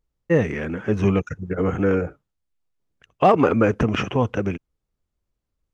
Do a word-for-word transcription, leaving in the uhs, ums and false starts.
ايه يعني عايز اقول لك حاجة، ما احنا اه ما, ما انت مش هتقعد تقابل